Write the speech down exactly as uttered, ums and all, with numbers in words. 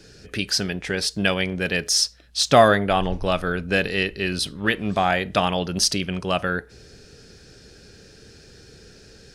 pique some interest, knowing that it's starring Donald Glover, that it is written by Donald and Stephen Glover.